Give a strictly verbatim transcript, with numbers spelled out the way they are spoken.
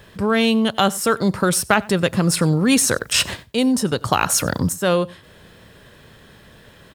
bring a certain perspective that comes from research into the classroom. So